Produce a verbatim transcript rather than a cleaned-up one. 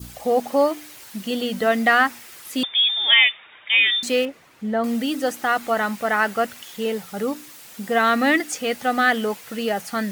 खोखो, गिल्ली डन्डा, सिन्चे, लङ्दी जस्ता परम्परागत खेलहरू ग्रामीण क्षेत्रमा लोकप्रिय छन्।